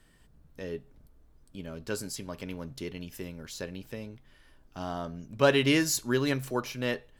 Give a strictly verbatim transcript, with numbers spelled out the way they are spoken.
It, you know, it doesn't seem like anyone did anything or said anything. Um, but it is really unfortunate